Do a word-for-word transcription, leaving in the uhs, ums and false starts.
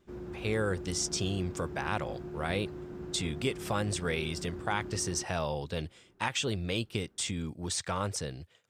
prepare this team for battle, right? To get funds raised and practices held and actually make it to Wisconsin,